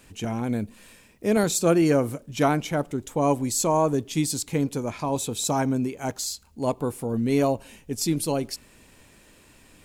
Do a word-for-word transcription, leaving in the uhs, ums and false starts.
John. And in our study of John chapter twelve, we saw that Jesus came to the house of Simon the ex-leper for a meal. It seems like